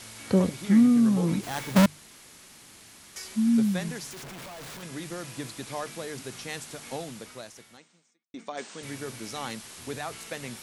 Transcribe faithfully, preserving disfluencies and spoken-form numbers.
と、うん。The Fender sixty-five Twin Reverb gives guitar players the chance to own the classic nineteen sixty-five Twin Reverb design without spending